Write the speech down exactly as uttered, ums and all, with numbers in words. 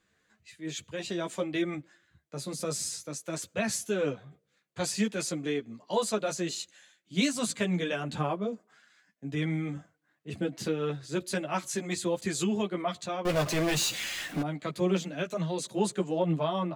Ich spreche ja von dem, dass uns das, dass das Beste passiert ist im Leben. Außer, dass ich Jesus kennengelernt habe, indem ich mit äh, siebzehn, achtzehn mich so auf die Suche gemacht habe, nachdem ich in meinem katholischen Elternhaus groß geworden war und